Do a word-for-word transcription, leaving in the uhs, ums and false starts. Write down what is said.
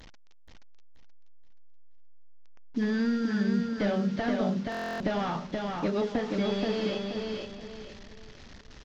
Hum, então tá bom. Então, ó, eu vou fazer